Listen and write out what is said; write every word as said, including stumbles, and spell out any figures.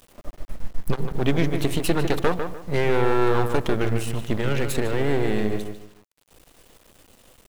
Non, au début je m'étais fixé vingt-quatre heures et euh, en fait bah, je me suis senti bien, j'ai accéléré et